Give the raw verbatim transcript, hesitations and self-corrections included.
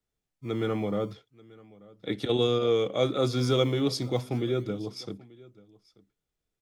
na minha namorada é que ela, a- às vezes, ela é meio assim com a família dela, sabe?